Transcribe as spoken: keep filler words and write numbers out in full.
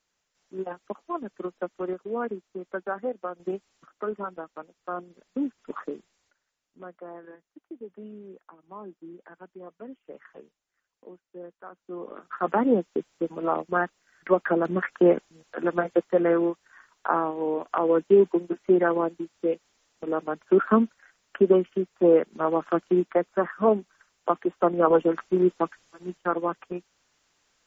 یا په خپله تر اوسه پورې غواړي چې په ظاهر باندې خپل ځان د افغانستان دوست وښیي، مګر چې د دوی اعمال دي هغه بیا بل شی ښیي. اوس تاسو خبر یاست چې ملا عمر دوه کاله مخکې له منځه تللی و او اوازې ګنګوسې روان دي چې ملا منصور هم کېدای شي چې وفات شي، که څه هم پاکستاني وژل شوي پاکستاني چارواکي